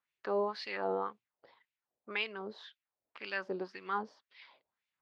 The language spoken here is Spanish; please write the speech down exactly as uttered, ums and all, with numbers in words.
todo sea menos que las de los demás.